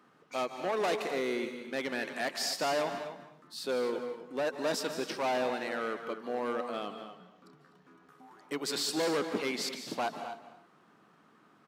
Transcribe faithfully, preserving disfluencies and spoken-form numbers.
Uh, more like a Mega Man X style. So le less of the trial and error, but more. Um, it was a slower paced platform.